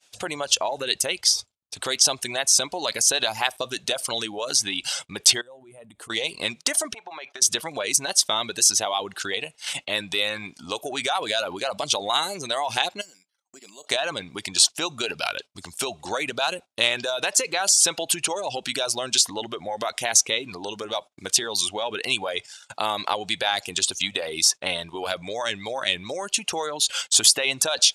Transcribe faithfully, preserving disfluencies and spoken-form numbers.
That's pretty much all that it takes to create something that simple. Like I said, a half of it definitely was the material we had to create. And different people make this different ways, and that's fine, but this is how I would create it. And then look what we got. We got a, we got a bunch of lines, and they're all happening. And we can look at them, and we can just feel good about it. We can feel great about it. And uh, that's it, guys. Simple tutorial. I hope you guys learned just a little bit more about Cascade and a little bit about materials as well. But anyway, um, I will be back in just a few days, and we'll have more and more and more tutorials. So stay in touch.